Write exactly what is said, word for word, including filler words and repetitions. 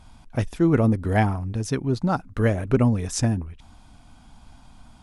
I threw it on the ground, as it was not bread, but only a sandwich.